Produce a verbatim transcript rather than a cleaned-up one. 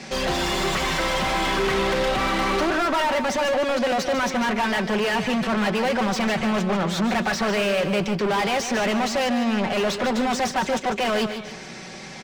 Turno para repasar algunos de los temas que marcan la actualidad informativa y como siempre hacemos bueno, pues un repaso de, de titulares. Lo haremos en, en los próximos espacios porque hoy